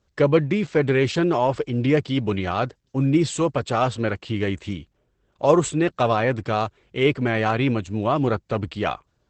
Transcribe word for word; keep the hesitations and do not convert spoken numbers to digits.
Kabaddi federation of India کی بنیاد انیس سو پچاس میں رکھی گئی تھی اور اس نے قواعد کا ایک معیاری مجموعہ مرتب کیا۔